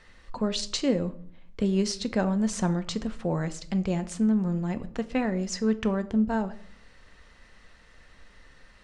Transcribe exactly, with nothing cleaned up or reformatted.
Course two, they used to go in the summer to the forest and dance in the moonlight with the fairies who adored them both.